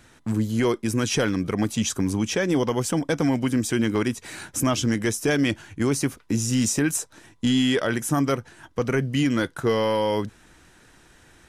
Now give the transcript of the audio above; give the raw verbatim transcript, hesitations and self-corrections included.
в ее изначальном драматическом звучании. Вот обо всем этом мы будем сегодня говорить с нашими гостями. Иосиф Зисельц и Александр Подробинок.